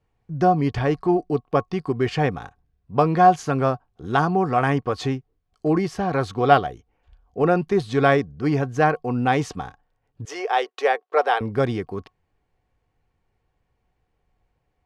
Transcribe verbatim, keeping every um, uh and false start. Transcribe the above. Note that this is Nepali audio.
द मिठाईको उत्पत्तिको विषयमा बङ्गालसँग लामो लडाइँपछि ओडिसा रसगोलालाई उनन्तिस जुलाई दुई हजार उन्नाइसमा जिआई ट्याग प्रदान गरिएको थियो।